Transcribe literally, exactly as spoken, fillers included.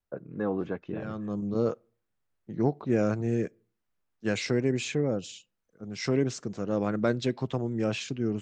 Ne olacak Bir yani? anlamda yok yani. Ya şöyle bir şey var. Hani şöyle bir sıkıntı var abi. Hani bence Dzeko tamam yaşlı diyoruz.